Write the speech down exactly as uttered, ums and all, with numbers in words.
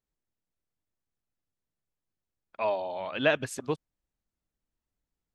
اه لا بس بص،